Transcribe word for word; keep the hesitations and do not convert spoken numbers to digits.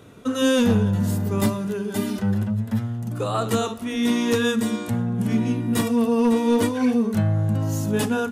Kada pijem vino, sve na